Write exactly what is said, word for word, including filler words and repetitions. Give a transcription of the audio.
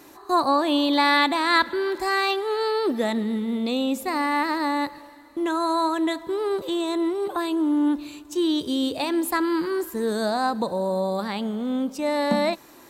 Hội là đáp thanh gần nơi xa, nô nức yên oanh, chị em sắm sửa bộ hành chơi.